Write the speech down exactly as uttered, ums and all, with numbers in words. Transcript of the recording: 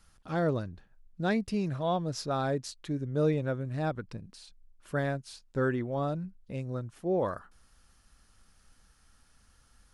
Ireland, nineteen homicides to the million of inhabitants. France, thirty-one. England, four.